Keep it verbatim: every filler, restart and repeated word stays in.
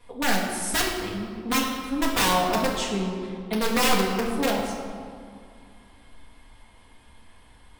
When something leaped from the bough of a tree and alighted before it.